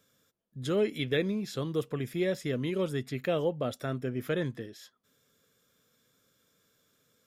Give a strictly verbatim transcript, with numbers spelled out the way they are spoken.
Joy y Denny son dos policías y amigos de Chicago bastante diferentes.